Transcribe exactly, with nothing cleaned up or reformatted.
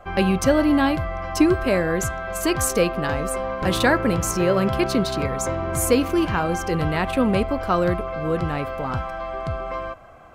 a utility knife, two pairs, six steak knives, a sharpening steel and kitchen shears, safely housed in a natural maple-colored wood knife block.